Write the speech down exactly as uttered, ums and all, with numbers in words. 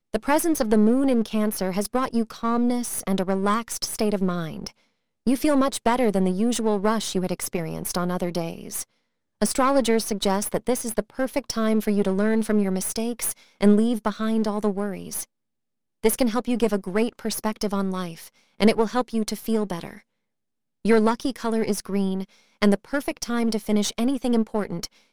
The presence of the moon in Cancer has brought you calmness and a relaxed state of mind. You feel much better than the usual rush you had experienced on other days. Astrologers suggest that this is the perfect time for you to learn from your mistakes and leave behind all the worries. This can help you give a great perspective on life, and it will help you to feel better. Your lucky color is green, and the perfect time to finish anything important